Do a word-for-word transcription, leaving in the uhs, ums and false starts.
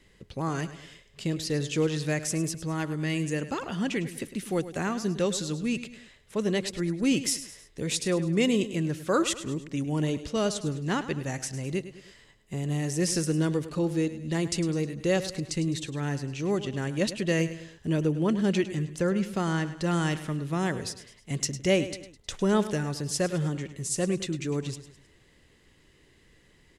supply. Kemp says Georgia's vaccine supply remains at about one hundred fifty-four thousand doses a week for the next three weeks. There are still many in the first group, the one A plus, who have not been vaccinated. And as this is the number of COVID nineteen related deaths continues to rise in Georgia. Now, yesterday, another one hundred thirty-five died from the virus. And to date, twelve thousand seven hundred seventy-two Georgians